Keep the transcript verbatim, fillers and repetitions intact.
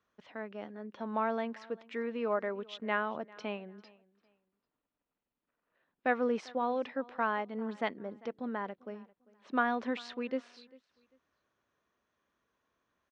with her again until Marlanx withdrew the order which now obtained. Beverly swallowed her pride and resentment diplomatically, smiled her sweetest